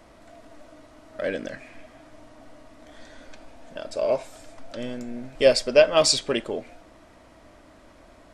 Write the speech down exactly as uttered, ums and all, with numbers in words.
Right in there. Now it's off. And yes, but that mouse is pretty cool.